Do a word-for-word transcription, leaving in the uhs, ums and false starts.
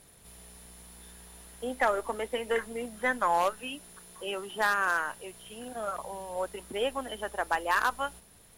Então, eu comecei em dois mil e dezenove, eu já eu tinha um outro emprego, né, já trabalhava,